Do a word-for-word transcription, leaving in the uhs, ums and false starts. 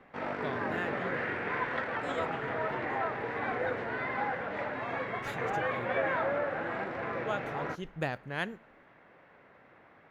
ก่อนหน้านี้ก็ยังใครจะไปรู้ว่าเขาคิดแบบนั้น